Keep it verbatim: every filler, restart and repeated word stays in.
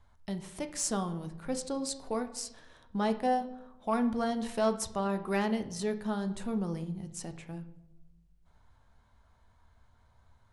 and thick sown with crystals, quartz, mica, hornblende, feldspar, granite, zircon, tourmaline, et cetera.